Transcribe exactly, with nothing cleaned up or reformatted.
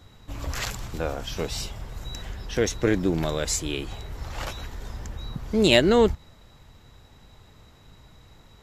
Да, щось, щось придумалось їй. Ні, ну...